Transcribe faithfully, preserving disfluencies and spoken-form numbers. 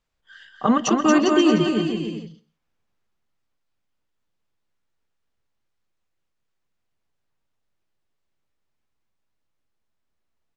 Ama çok öyle değil.